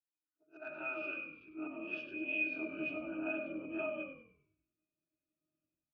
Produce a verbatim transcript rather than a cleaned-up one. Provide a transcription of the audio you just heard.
jeszcze nie jest określone, na jakim oddziale.